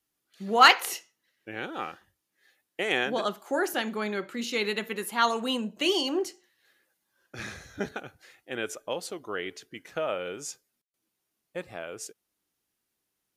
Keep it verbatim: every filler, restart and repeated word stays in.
What? Yeah. And well, of course I'm going to appreciate it if it is Halloween themed. And it's also great because it has